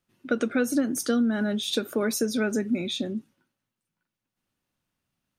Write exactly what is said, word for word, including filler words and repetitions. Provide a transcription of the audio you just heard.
But the president still managed to force his resignation.